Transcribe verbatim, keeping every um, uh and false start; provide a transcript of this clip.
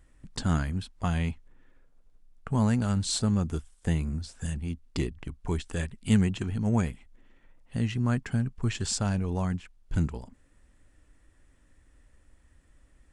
times by dwelling on some of the things that he did. You push that image of him away, as you might try to push aside a large pendulum.